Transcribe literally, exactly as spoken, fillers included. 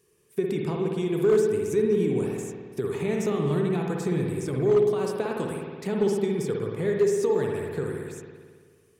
fifty public universities in the U S Through hands-on learning opportunities and world-class faculty, Temple students are prepared to soar in their careers.